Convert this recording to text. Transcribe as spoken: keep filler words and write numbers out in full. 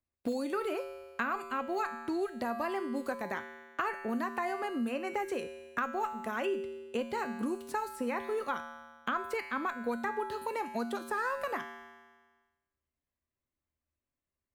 पोइलो रे आम आबोआ tour double M book अकादा और ओना तायम एम मेनेदा जे आबोआ गाइड एटा ग्रुप साव शेयर हुयुआ आम चेद आमा गोटा बुठा कोनेम ओचो साहा कना।